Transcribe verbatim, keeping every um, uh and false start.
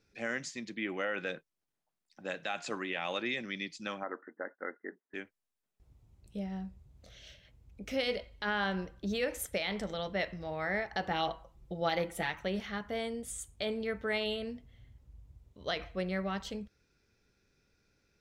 parents need to be aware that that that's a reality, and we need to know how to protect our kids too. Yeah. Could um, you expand a little bit more about what exactly happens in your brain, like when you're watching?